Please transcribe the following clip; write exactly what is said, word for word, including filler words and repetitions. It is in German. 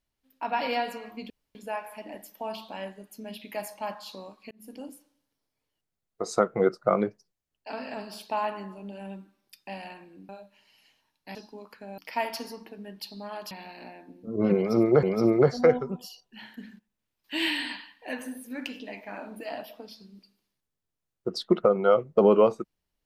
Aber eher so, wie du sagst, halt als Vorspeise, zum Beispiel Gazpacho. Kennst du das? Das sagt mir jetzt gar nichts. Äh, Aus Spanien, so eine ähm, äh, Gurke, kalte Suppe mit Tomate, ähm, Brot. Es ist wirklich lecker und sehr erfrischend. Hört sich gut an, ja. Aber du hast jetzt